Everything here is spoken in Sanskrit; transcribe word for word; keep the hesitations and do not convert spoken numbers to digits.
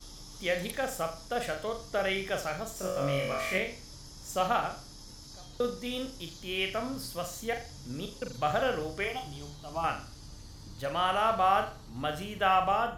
सप्तशतोत्तरैकसहस्रतमे वर्षे सः कमरुद्दीन् इत्येतं स्वस्य मीर् बहर् रूपेण नियुक्तवान्। जमालाबाद्, मजीदाबाद्